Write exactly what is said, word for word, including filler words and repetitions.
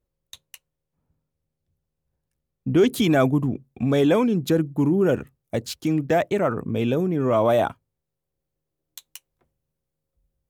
Doki na gudu mai launin jar gururar a cikin da'irar mai launin rawaya.